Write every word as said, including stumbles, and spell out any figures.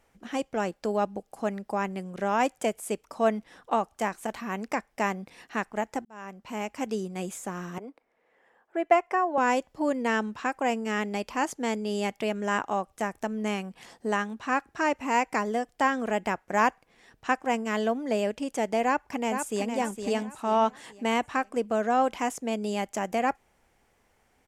ให้ปล่อยตัวบุคคลกว่าหนึ่งร้อยเจ็ดสิบคนออกจากสถานกักกันหากรัฐบาลแพ้คดีในศาลรีเบคก้าไวท์ผู้นำพรรคแรงงานในทัสมาเนียเตรียมลาออกจากตำแหน่งหลังพรรคพ่ายแพ้การเลือกตั้งระดับรัฐพรรคแรงงานล้มเหลวที่จะได้รับคะแนนเสียงอย่างเพียงพอแม้พรรคลิเบอรัลทัสมาเนียจะได้รับ